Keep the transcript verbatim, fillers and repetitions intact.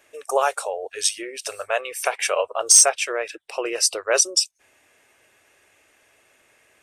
Glycol is used in the manufacture of unsaturated polyester resins.